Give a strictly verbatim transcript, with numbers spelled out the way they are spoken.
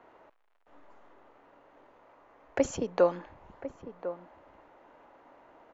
посейдон посейдон